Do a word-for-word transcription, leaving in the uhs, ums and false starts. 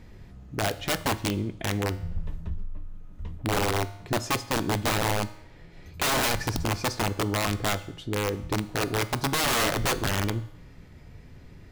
that check routine, and we're, we're consistently getting, getting access to the system with the wrong password, so they didn't quite work. It's a bit, a bit random.